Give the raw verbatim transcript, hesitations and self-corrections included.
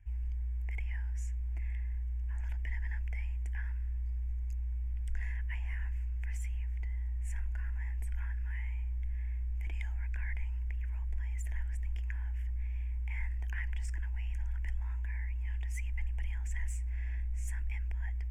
videos. A little bit of an update. Um, I have received some comments on my video regarding the role plays that I was thinking of, and I'm just gonna wait a little bit longer, you know, to see if anybody else has some input.